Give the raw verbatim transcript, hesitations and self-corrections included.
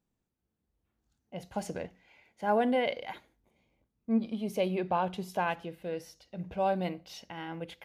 as possible. So I wonder, you say you're about to start your first employment, um, which